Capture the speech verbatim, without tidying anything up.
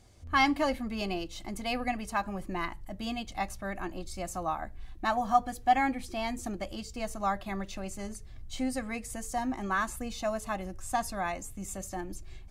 Hi, I'm Kelly from B and H, and today we're going to be talking with Matt, a B and H expert on H D S L R. Matt will help us better understand some of the H D S L R camera choices, choose a rig system, and lastly show us how to accessorize these systems